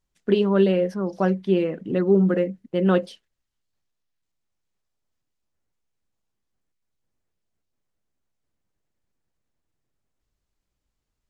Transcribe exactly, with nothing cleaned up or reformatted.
frijoles o cualquier legumbre de noche.